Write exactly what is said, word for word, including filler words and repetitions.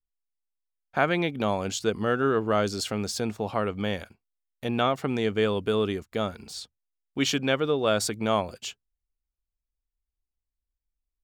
Having acknowledged that murder arises from the sinful heart of man, and not from the availability of guns, we should nevertheless acknowledge